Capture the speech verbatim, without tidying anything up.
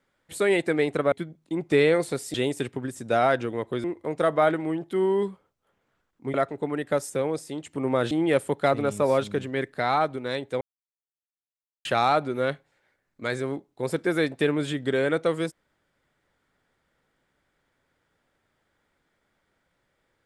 sonhei também em trabalho intenso, assim, agência de publicidade, alguma coisa. É um trabalho muito, muito lá com comunicação, assim, tipo, numa agência, focado Sim, nessa lógica de sim. mercado, né? Então, fechado, né? Mas eu, com certeza, em termos de grana, talvez